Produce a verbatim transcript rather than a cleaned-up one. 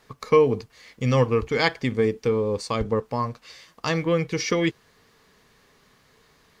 code in order to activate uh, Cyberpunk. I'm going to show you